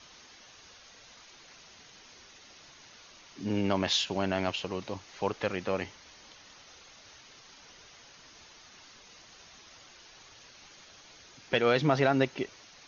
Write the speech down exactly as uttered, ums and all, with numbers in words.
No me suena en absoluto. Fort Territory. Pero es más grande que...